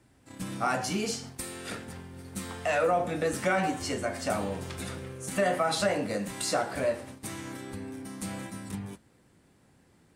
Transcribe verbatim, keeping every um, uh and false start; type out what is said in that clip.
A dziś Europy bez granic się zachciało. Strefa Schengen, psia krew.